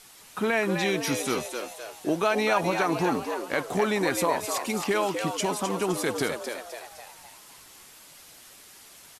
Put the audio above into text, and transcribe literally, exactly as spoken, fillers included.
클렌즈 주스, 오가니아 화장품 에콜린에서 스킨케어 기초 삼 종 세트,